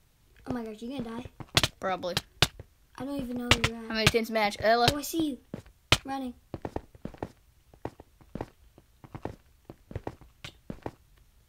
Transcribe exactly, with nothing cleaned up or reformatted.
Oh my gosh, you gonna die? Probably. I don't even know where you're at. How many tins match? Ella. Oh, I see you. I'm running.